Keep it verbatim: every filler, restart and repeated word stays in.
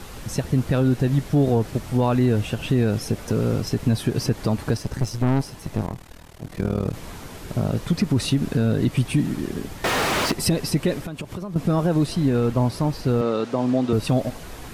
certaines périodes de ta vie pour, pour pouvoir aller chercher cette, cette, cette, en tout cas cette résidence, et cetera. Donc euh, euh, tout est possible. Euh, et puis tu, c'est, c'est, c'est, enfin, tu représentes un peu un rêve aussi euh, dans le sens, euh, dans le monde, si on